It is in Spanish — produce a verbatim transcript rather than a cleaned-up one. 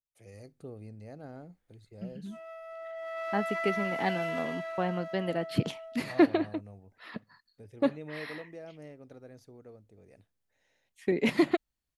Perfecto, bien Diana, Ujú. felicidades. Así que sin, ah, no, no podemos vender a Chile. No, pues no, no. Pues. Pero si algún día me voy a Colombia, me contrataré en seguro contigo, Diana. Sí.